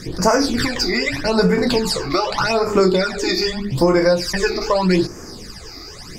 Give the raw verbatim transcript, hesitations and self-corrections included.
Het huis begint hier aan de binnenkant wel aardig leuk uit te zien. Voor de rest is het nog wel een beetje